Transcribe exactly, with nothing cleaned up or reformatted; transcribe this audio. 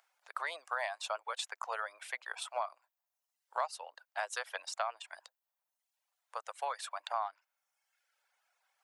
The green branch on which the glittering figure swung rustled as if in astonishment, but the voice went on.